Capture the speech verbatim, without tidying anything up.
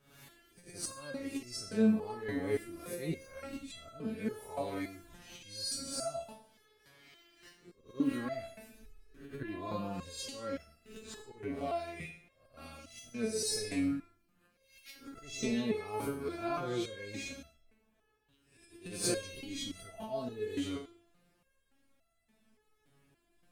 It's not that he's a man wandering away from the faith of Isha. They're following Jesus himself. Legrand, a pretty well-known historian, is quoted by uh, as saying, Christianity offered without reservation its education for all individuals